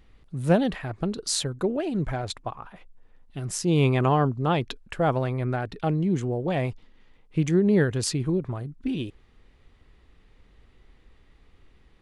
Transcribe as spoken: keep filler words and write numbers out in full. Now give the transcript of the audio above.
Then it happened Sir Gawain passed by, and seeing an armed knight traveling in that unusual way, he drew near to see who it might be.